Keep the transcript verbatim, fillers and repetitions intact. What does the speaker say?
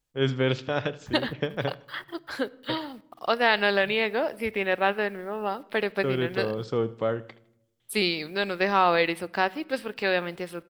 Es verdad, sí. O sea, no lo niego, sí tiene razón mi mamá, pero pues sí, Sobre no, no- todo South Park. sí, no nos dejaba ver eso casi, pues porque obviamente eso